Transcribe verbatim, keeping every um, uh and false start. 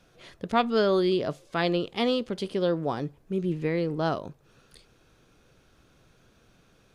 The probability of finding any particular one may be very low.